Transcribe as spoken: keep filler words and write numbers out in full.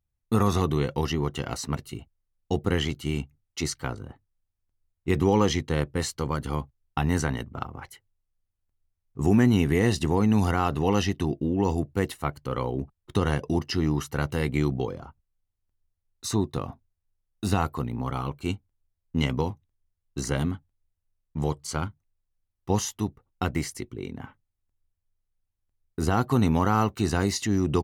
Rozhoduje o živote a smrti, o prežití či skaze. Je dôležité pestovať ho a nezanedbávať. V umení viesť vojnu hrá dôležitú úlohu päť faktorov, ktoré určujú stratégiu boja. Sú to zákony morálky, nebo, zem, vodca, postup a disciplína. Zákony morálky zaisťujú